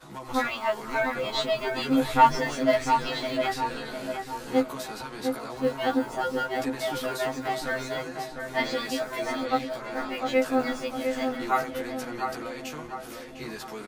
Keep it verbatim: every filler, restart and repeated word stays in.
Corey has apparently initiated the process of execution against una cosa sabes, cada uno tiene sus responsabilidades. Al final, para el entrenamiento lo ha hecho y después